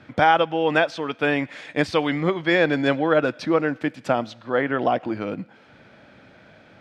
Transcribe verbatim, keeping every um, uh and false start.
compatible and that sort of thing. And so we move in, and then we're at a two hundred fifty times greater likelihood